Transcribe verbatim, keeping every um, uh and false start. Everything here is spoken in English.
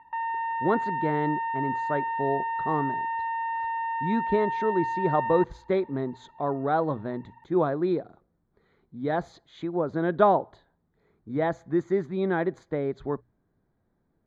Once again, an insightful comment. You can surely see how both statements are relevant to Aaliyah. Yes, she was an adult. Yes, this is the United States where